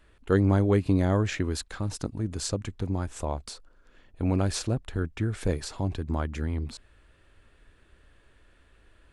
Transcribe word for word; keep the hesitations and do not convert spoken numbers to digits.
During my waking hours she was constantly the subject of my thoughts, and when I slept her dear face haunted my dreams.